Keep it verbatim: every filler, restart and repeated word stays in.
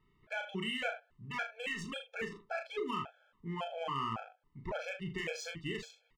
categoria da mesma empresa. Está aqui uma, uma, uma, um projeto interessante esse,